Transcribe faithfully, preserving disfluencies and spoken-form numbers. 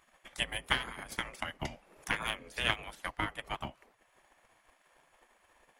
記唔記家下深水埗，但係唔知有冇小巴經嗰度